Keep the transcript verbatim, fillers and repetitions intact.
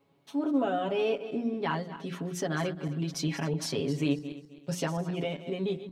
formare gli alti funzionari pubblici francesi, possiamo dire l'élite.